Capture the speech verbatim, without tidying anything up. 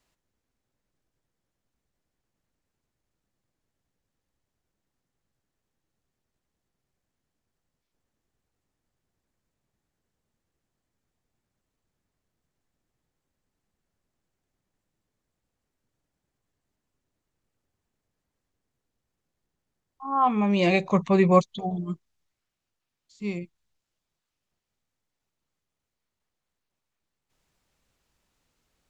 Mamma mia, che colpo di fortuna. Sì.